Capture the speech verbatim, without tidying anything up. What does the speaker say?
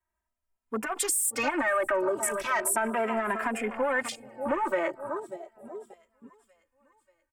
Well, don't just stand there like a lazy cat sunbathing on a country porch. Move it. Move it. Move it.